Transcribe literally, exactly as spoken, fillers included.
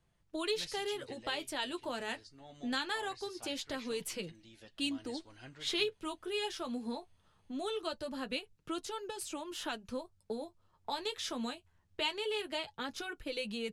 পরিষ্কারের উপায় চালু করার নানা রকম চেষ্টা হয়েছে, কিন্তু সেই প্রক্রিয়াসমূহ মূলগতভাবে প্রচণ্ড শ্রমসাধ্য ও অনেক সময় প্যানেলের গায়ে আঁচড় ফেলে গিয়েছে।